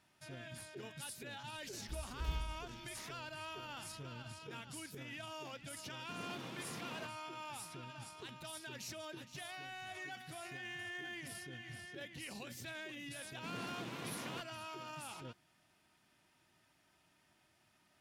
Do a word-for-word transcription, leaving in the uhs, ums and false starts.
دو قطره عشق و هم میخرم، نگو زیاد و کم میخرم، حتی نشد گریه کنی بگی حسین یه دم میخرم.